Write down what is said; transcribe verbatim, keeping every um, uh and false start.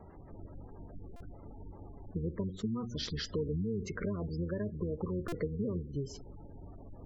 Вы там с ума сошли, что ли? Мультик, радужный городок, рок, это где он здесь?